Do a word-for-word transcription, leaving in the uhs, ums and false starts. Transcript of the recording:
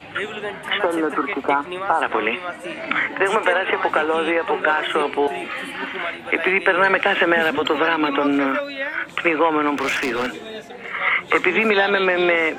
Στον τουρκικά πάρα πολύ. Έχουμε περάσει από καλώδια, από Κάσο, από... επειδή περνάμε κάθε μέρα από το δράμα των πνιγόμενων προσφύγων. Επειδή μιλάμε με, με